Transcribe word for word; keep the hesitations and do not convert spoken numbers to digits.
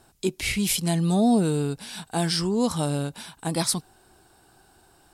Et puis finalement, euh, un jour, euh, un garçon